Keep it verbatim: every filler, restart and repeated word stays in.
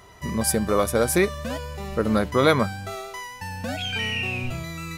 No siempre va a ser así, pero no hay problema.